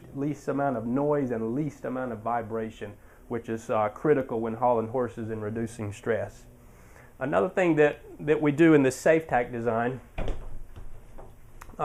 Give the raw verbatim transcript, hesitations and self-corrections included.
least amount of noise and least amount of vibration, which is uh, critical when hauling horses and reducing stress. Another thing that, that we do in the SafeTac design